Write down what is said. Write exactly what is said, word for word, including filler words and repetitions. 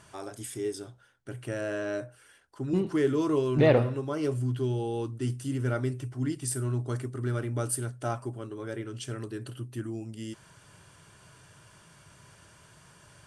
alla difesa, perché Mm, comunque loro non vero. hanno mai avuto dei tiri veramente puliti, se non un qualche problema a rimbalzo in attacco, quando magari non c'erano dentro tutti i lunghi.